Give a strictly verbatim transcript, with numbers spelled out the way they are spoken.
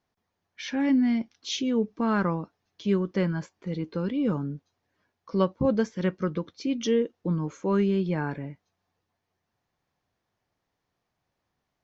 Ŝajne ĉiu paro, kiu tenas teritorion, klopodas reproduktiĝi unufoje jare.